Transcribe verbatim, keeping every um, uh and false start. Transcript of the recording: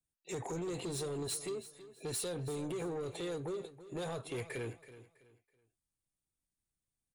Ekoliyê zanistî li ser bingeh û wateya gund nehatiye kirin.